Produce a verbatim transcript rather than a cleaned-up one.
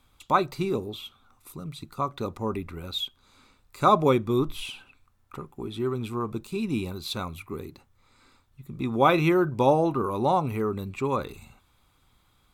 spiked heels, flimsy cocktail party dress, cowboy boots, turquoise earrings for a bikini, and it sounds great. You can be white-haired, bald, or a long hair and enjoy.